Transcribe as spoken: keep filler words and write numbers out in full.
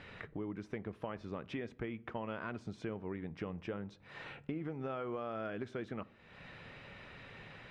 We will just think of fighters like G S P, Conor, Anderson Silva, or even John Jones. Even though uh, it looks like he's going to